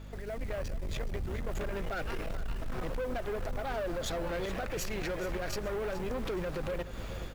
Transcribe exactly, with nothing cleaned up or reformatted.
Que la única desatención que tuvimos fue en el empate. Después una pelota parada, el dos a uno. El empate sí, yo creo que hacemos gol al minuto y no te ponen.